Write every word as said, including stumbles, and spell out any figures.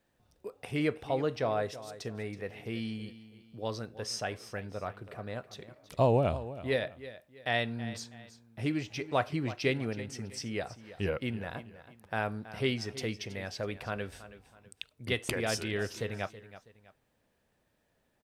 He apologized to me that he wasn't the safe friend that I could come out to. Oh, wow. Oh, wow. Yeah. And he was ge- like, he was genuine and sincere yeah. in that. Um, he's a teacher now, so he kind of gets, gets the idea it. of setting up